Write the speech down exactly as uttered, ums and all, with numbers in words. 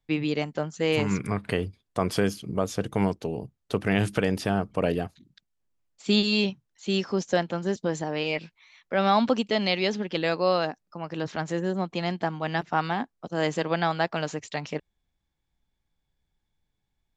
vivir. Entonces, Mm, ok, entonces va a ser como tu, tu primera experiencia por allá. sí, sí, justo. Entonces, pues a ver, pero me da un poquito de nervios porque luego eh, como que los franceses no tienen tan buena fama, o sea, de ser buena onda con los extranjeros.